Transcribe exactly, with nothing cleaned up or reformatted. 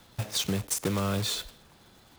Smith's demise.